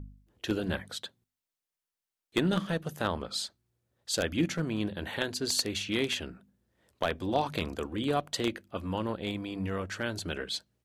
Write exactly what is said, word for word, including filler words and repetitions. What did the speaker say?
to the next. In the hypothalamus, sibutramine enhances satiation by blocking the reuptake of monoamine neurotransmitters